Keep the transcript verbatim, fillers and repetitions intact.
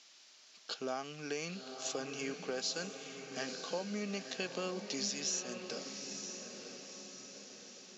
Klang Lane, Fernhill Crescent, and Communicable Disease Centre.